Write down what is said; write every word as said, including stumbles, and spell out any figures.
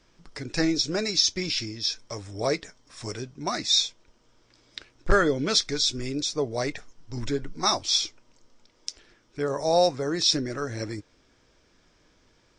contains many species of white-footed mice. Periomiscus means the white-booted mouse. They are all very similar, having